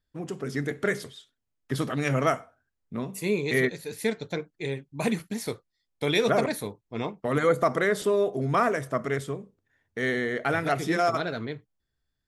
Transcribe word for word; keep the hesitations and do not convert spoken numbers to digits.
muchos presidentes presos, que eso también es verdad, ¿no? Sí, eso, Eh, eso es cierto, están eh, varios presos. Toledo está claro, preso, ¿o no? Toledo está preso, Humala está preso, eh, Alan ¿Verdad que Dino García, Humala también?